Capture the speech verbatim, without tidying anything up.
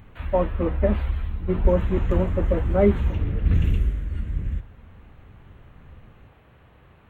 or protest because you don't recognize them.